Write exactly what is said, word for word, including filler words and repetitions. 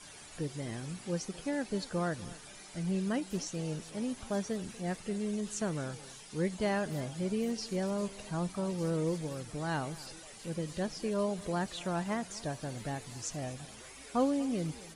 Goodman was the care of his garden, and he might be seen any pleasant afternoon in summer, rigged out in a hideous yellow calico robe or blouse, with a dusty old black straw hat stuck on the back of his head, hoeing in